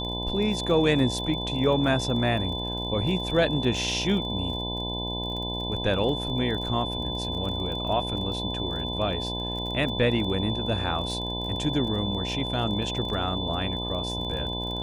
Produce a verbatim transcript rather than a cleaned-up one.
Please go in and speak to Yo Massa Manning, for he threatened to shoot me." With that old familiar confidence in one who had often listened to her advice, Aunt Betty went into the house and to the room where she found Mister Brown lying across the bed,